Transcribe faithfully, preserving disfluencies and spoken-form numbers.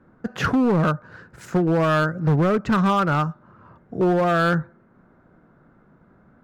a tour for the Road to Hana or